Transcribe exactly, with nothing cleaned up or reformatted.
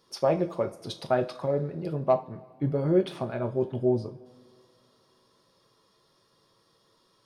Zwei gekreuzte Streitkolben in ihrem Wappen, überhöht von einer roten Rose.